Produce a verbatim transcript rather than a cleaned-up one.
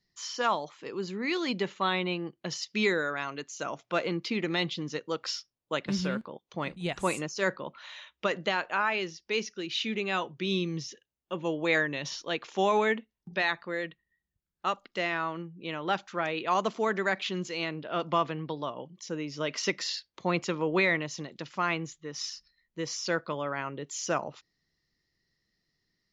itself, it was really defining a sphere around itself, but in two dimensions, it looks like a mm-hmm. circle, point, yes. point in a circle. But that eye is basically shooting out beams of awareness, like forward, backward, up, down, you know, left, right, all the four directions and above and below. So these like six points of awareness, and it defines this this circle around itself.